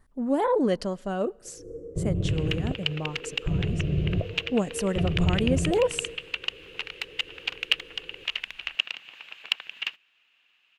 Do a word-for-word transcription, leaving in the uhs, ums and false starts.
"Well, little folks," said Julia in mock surprise, "what sort of a party is this?"